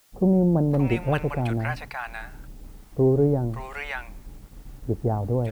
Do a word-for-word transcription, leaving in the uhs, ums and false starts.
พรุ่งนี้มันวันหยุดราชการนะรู้หรือยังรู้หรือยังหยุดยาวด้วย